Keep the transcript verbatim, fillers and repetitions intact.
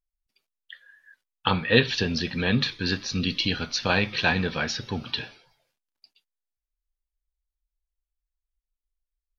Am elften Segment besitzen die Tiere zwei kleine weiße Punkte.